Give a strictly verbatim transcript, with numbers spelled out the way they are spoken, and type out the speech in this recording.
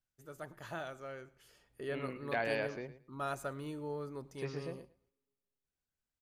está estancada, ¿sabes? Ella no, Mm, no ya, ya, ya, tiene sí. más amigos, no Sí, sí, sí. tiene